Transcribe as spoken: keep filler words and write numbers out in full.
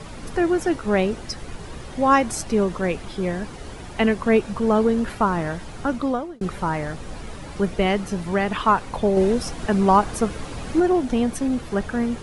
There was a great, wide steel grate here, and a great glowing fire, a glowing fire, with beds of red-hot coals and lots of little dancing, flickering